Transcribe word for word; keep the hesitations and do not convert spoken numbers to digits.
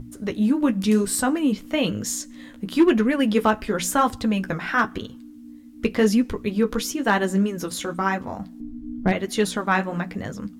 that you would do so many things, like you would really give up yourself to make them happy, because you you perceive that as a means of survival, right? It's your survival mechanism.